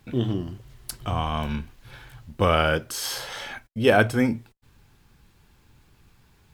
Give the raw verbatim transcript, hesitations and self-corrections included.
Mm-hmm. Um, but yeah, I think